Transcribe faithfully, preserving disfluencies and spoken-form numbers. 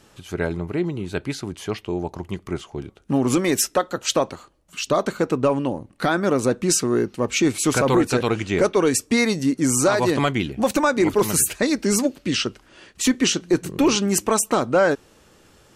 в реальном времени и записывать все, что вокруг них происходит. Ну, разумеется, так, как в Штатах. В Штатах это давно. Камера записывает вообще все события. Который где? Которая спереди и сзади. А, в автомобиле? В автомобиле. В автомобиле. Просто стоит и звук пишет. Все пишет. Это тоже неспроста, да.